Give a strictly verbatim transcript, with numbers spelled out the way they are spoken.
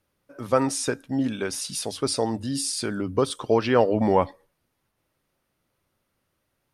vingt-sept mille six cent soixante-dix le Bosc Roger en Roumois